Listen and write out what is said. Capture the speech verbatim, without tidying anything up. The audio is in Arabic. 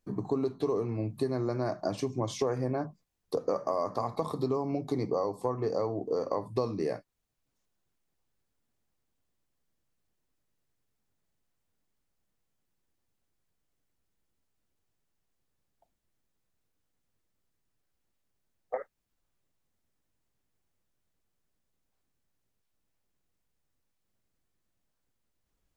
بكل الطرق الممكنة اللي أنا أشوف مشروعي هنا، ت- آه، تعتقد اللي هو ممكن يبقى أوفر لي أو آه، أفضل لي يعني؟